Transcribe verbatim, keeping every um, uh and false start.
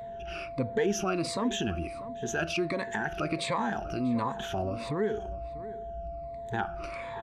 The baseline assumption of you is that you're going to act like a child and not follow through. Now,